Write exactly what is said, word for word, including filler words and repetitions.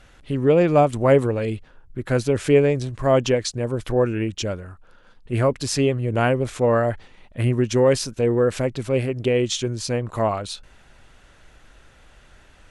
He really loved Waverley because their feelings and projects never thwarted each other. He hoped to see him united with Flora, and he rejoiced that they were effectively engaged in the same cause.